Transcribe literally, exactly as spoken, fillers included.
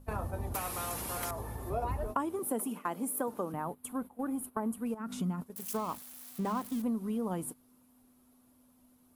seventy-five miles per hour. Ivan says he had his cell phone out to record his friend's reaction after the drop, not even realizing